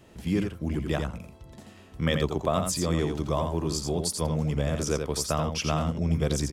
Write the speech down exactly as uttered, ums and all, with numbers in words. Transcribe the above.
vir v Ljubljani. Med okupacijo je v dogovoru z vodstvom univerze postal član univerzitetnega